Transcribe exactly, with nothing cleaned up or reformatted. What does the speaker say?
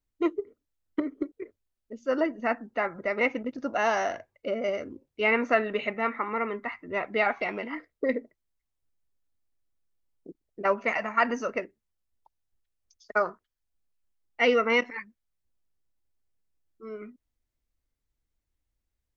بس والله ساعات بتع- بتعمليها في البيت وتبقى آه، يعني مثلا اللي بيحبها محمرة من تحت ده بيعرف يعملها. لو في لو حد ذوق كده. اه، ايوه، ما هي فعلا. مم.